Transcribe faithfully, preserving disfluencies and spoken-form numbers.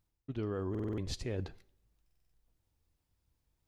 Ruderer instead.